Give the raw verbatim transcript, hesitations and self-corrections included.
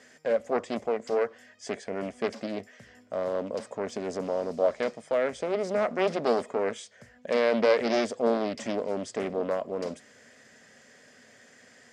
at fourteen point four, six hundred fifty. Um, of course, it is a monoblock amplifier, so it is not bridgeable, of course, and uh, it is only two ohm stable, not one ohm.